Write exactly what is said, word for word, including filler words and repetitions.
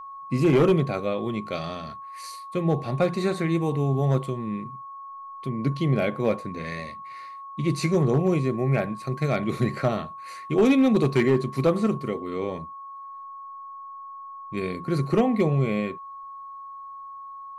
이제 여름이 다가오니까 좀 뭐 반팔 티셔츠를 입어도 뭔가 좀, 좀 느낌이 날 것 같은데 이게 지금 너무 이제 몸이 안, 상태가 안 좋으니까 이 옷 입는 것도 되게 좀 부담스럽더라고요. 예, 그래서 그런 경우에